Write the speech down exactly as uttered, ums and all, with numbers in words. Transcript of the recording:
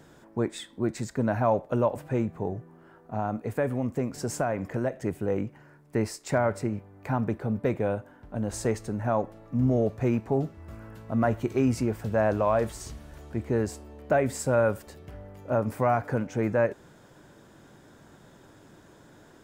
which, which is going to help a lot of people. Um, if everyone thinks the same collectively, this charity can become bigger and assist and help more people and make it easier for their lives, because they've served um, for our country. They,